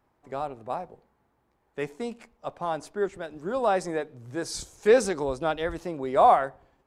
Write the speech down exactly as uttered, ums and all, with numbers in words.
the God of the Bible. They think upon spiritual matters, realizing that this physical is not everything we are.